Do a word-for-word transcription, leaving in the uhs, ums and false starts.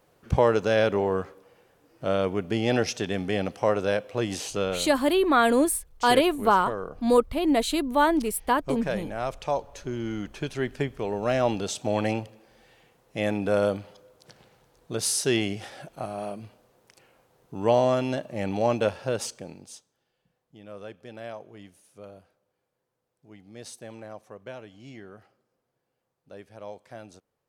part of that or uh, would be interested in being a part of that, please uh, शहरी माणूस अरे वा मोठे नशीबवान दिसता तुम्ही. Okay, now I've talked to two three people around this morning and uh, let's see um, Ron and Wanda Huskins. You know, they've been out. We've uh, we've missed them now for about a year. They've had all kinds of